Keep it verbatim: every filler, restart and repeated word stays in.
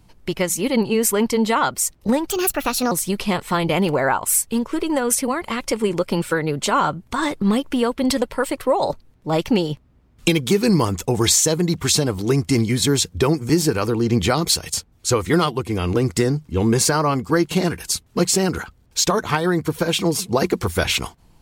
Because you didn't use LinkedIn Jobs. LinkedIn has professionals you can't find anywhere else, including those who aren't actively looking for a new job, but might be open to the perfect role, like me. In a given month, over seventy percent of LinkedIn users don't visit other leading job sites. So if you're not looking on LinkedIn, you'll miss out on great candidates, like Sandra. Start hiring professionals like a professional.